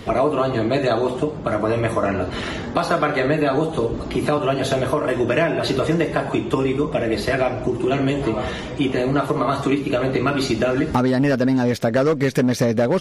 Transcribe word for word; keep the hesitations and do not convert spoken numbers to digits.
para otro año en mes de agosto para poder mejorarla. Pasa para que en mes de agosto, quizá otro año sea mejor recuperar la situación de casco histórico para que se haga culturalmente y de una forma más turísticamente más visitable. Avellaneda también ha destacado que este mes de agosto